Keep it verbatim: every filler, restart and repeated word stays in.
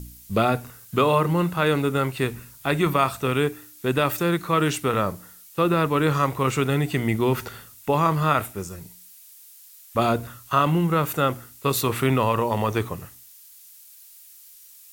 بعد به آرمان پیام دادم که اگه وقت داره به دفتر کارش برم تا درباره همکار شدنی که میگفت با هم حرف بزنیم. بعد حموم رفتم تا سفره نهار رو آماده کنم.